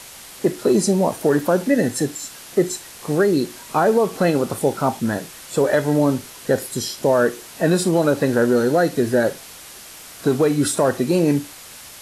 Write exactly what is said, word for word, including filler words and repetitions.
It plays in what, forty-five minutes. It's it's great. I love playing with the full complement, so everyone gets to start. And this is one of the things I really like, is that the way you start the game,